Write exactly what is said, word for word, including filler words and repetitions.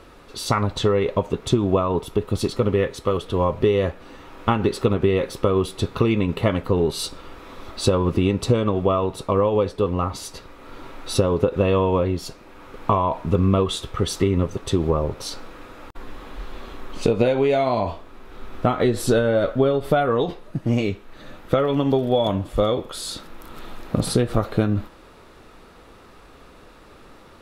sanitary of the two welds, because it's going to be exposed to our beer and it's going to be exposed to cleaning chemicals. So the internal welds are always done last, so that they always are the most pristine of the two welds. So there we are. That is uh, Will Ferrell. Ferrell number one, folks. Let's see if I can